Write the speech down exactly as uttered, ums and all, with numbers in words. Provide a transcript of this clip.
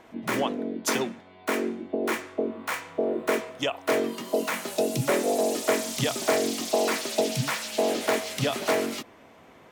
One, two. Yeah. Yeah. Yeah.